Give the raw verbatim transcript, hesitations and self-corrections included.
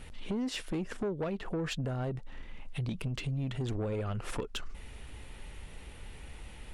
his faithful white horse died, and he continued his way on foot.